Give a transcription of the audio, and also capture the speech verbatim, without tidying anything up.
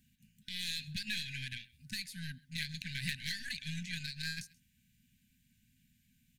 Uh, but no, no, I don't. Thanks for, you know, looking at my head. I already owned you in that last